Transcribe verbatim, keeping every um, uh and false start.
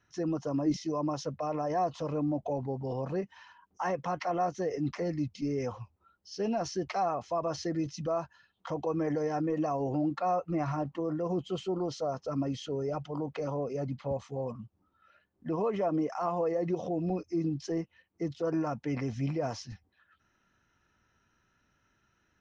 tsemo tsamaisi wa masepala ya tshwereng mokobobo hore a phatlalatse ntle le tieho. Sena se tla fa basebetsi ba tlhokomelo ya melao ho nka mehato le ho tsosolosa tsamaiso ya polokeho ya diphoofolo. Le hoja meaho ya dikgomo e ntse e tswella pele Villiers